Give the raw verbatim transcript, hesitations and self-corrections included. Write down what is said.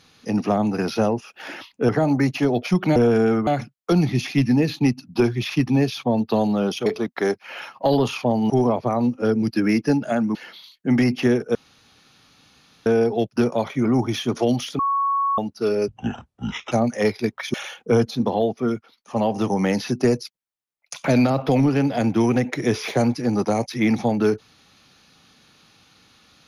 in Vlaanderen zelf. We gaan een beetje op zoek naar, uh, naar een geschiedenis, niet de geschiedenis, want dan uh, zou ik eigenlijk uh, alles van vooraf aan uh, moeten weten en een beetje uh, uh, op de archeologische vondsten. Want uh, die staan eigenlijk uit, behalve vanaf de Romeinse tijd. En na Tongeren en Doornik is Gent inderdaad een van de